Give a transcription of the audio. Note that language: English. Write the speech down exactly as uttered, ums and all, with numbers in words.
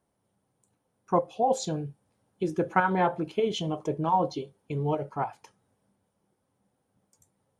Propulsion is the primary application of technology in watercraft.